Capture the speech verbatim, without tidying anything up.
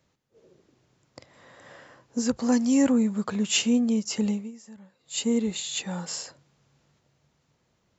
запланируй выключение телевизора через час